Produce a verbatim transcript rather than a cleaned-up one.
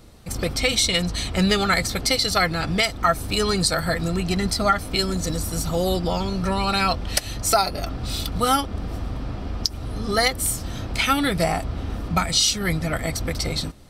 expectations, and then when our expectations are not met, our feelings are hurt, and then we get into our feelings, and it's this whole long drawn out saga. Well, let's counter that by assuring that our expectations